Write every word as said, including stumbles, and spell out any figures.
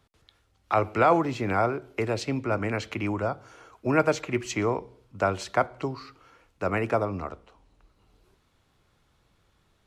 El pla original era simplement escriure una descripció dels cactus d'Amèrica del Nord.